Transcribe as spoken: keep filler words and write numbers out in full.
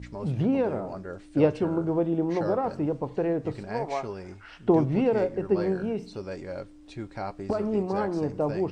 Вера, и о чем мы говорили много раз, и я повторяю это слово, что вера — это не есть понимание того,